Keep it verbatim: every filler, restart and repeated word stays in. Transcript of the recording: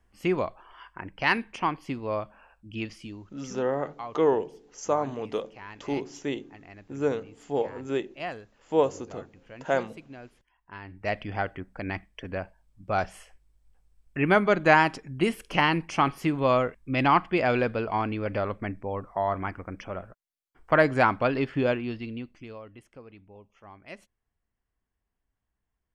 receiver, and CAN transceiver gives you there go summed to C, then for the first time, and that you have to connect to the bus. Remember that this CAN transceiver may not be available on your development board or microcontroller. For example, if you are using Nucleo Discovery board from S